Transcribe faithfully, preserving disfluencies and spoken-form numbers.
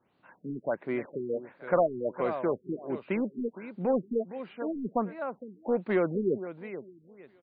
nikakvih krajeva koje su u tipu buše. Ja sam kupio dvije